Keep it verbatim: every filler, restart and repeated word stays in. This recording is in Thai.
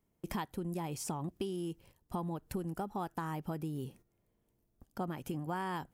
ขาดทุนใหญ่สองปีพอหมดทุนก็พอตายพอดีก็หมายถึงว่า